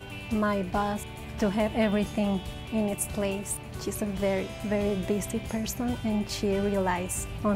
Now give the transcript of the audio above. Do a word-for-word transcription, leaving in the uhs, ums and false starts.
my boss to have everything in its place. She's a very, very busy person, and she relies on